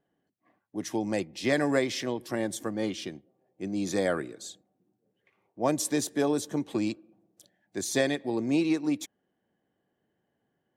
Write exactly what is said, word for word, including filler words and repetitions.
which will make generational transformation in these areas. Once this bill is complete, the Senate will immediately